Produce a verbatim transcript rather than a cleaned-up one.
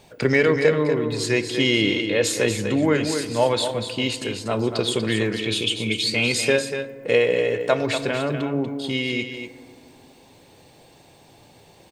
Primeiro, eu quero dizer que essas duas novas conquistas na luta sobre os direitos das pessoas com deficiência está mostrando que